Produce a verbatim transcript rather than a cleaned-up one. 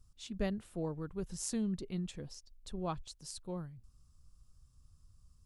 She bent forward with assumed interest to watch the scoring.